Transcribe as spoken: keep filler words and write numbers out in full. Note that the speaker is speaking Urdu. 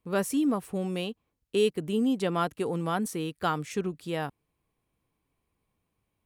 وسیع مفہوم میں ایک دینی جماعت کے عنوان سے کام شروع کیا ۔